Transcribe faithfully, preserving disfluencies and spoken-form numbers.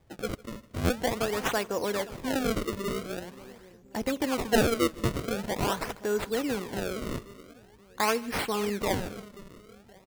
the motorcycle or their parents. I think the most valuable thing to ask those women is, are you slowing down?